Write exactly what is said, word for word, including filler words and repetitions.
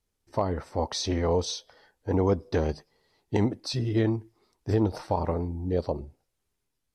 Firefox E O S n waddad imettiyen d ineḍfaren-nniḍen.